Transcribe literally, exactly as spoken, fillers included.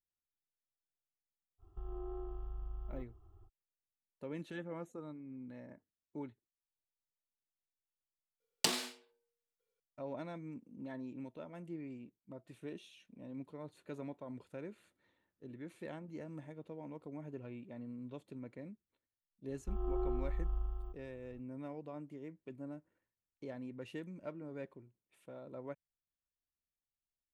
ايوه. طب انت شايفه مثلا، آه، قولي. او انا م- يعني المطاعم عندي بي- ما بتفرقش، يعني ممكن اقعد في كذا مطعم مختلف. اللي بيفرق عندي اهم حاجه طبعا رقم واحد الهي، يعني نظافه المكان لازم رقم واحد. آه ان انا اوضه عندي عيب ان انا يعني بشم قبل ما باكل، فلو واحد.